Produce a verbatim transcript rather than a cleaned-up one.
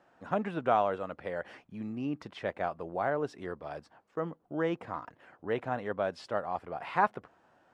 hundreds of dollars on a pair, you need to check out the wireless earbuds from Raycon. Raycon earbuds start off at about half the price